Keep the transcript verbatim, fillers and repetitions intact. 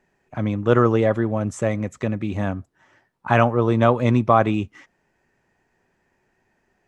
I mean, literally everyone's saying it's going to be him. I don't really know anybody